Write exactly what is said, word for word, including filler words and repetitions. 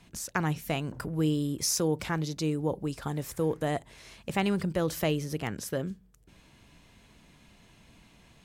And I think we saw Canada do what we kind of thought, that if anyone can build phases against them,